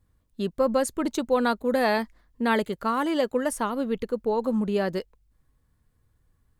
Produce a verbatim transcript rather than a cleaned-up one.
இப்ப பஸ் பிடிச்சு போனா கூட நாளைக்கு காலையிலக்குள்ள சாவு வீட்டுக்கு போக முடியாது.